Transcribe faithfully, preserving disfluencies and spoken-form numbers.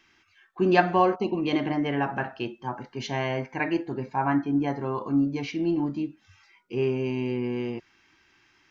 Quindi a volte conviene prendere la barchetta perché c'è il traghetto che fa avanti e indietro ogni dieci minuti e